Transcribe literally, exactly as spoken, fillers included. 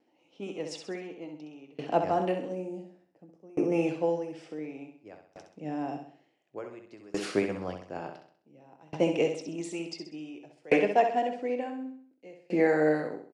he is free indeed. Yeah. Abundantly, completely, wholly free. Yeah. Yeah. What do we do with freedom like that? Yeah, I think it's easy to be afraid of that kind of freedom if you're